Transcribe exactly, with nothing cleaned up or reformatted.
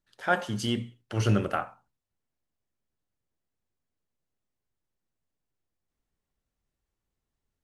它体积不是那么大。